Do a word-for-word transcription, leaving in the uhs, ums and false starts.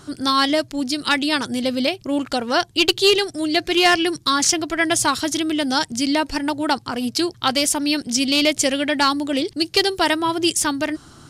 നാല് പൂജ്യം അടിയാണ് നിലവിലെ റൂൾ കർവ്. ഇടുക്കിയിലും മുല്ലപ്പെരിയാറിലും ആശങ്കപ്പെടേണ്ട സാഹചര്യമില്ലെന്ന് ജില്ലാ ഭരണകൂടം അറിയിച്ചു. അതേസമയം ജില്ലയിലെ ചെറുകിട ഡാമുകളിൽ മിക്കതും പരമാവധി സംഭരണം